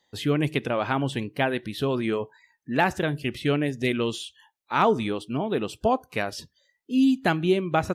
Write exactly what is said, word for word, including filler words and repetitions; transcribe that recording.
que trabajamos en cada episodio, las transcripciones de los audios, ¿no? De los podcasts. Y también vas a